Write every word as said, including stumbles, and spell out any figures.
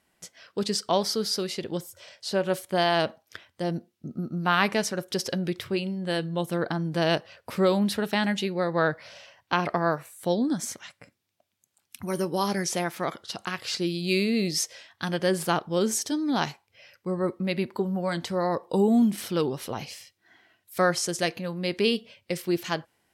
which is also associated with sort of the the MAGA, sort of just in between the mother and the crone sort of energy, where we're at our fullness, like where the water's there for us to actually use, and it is that wisdom, like where we're maybe going more into our own flow of life, versus like, you know, maybe if we've had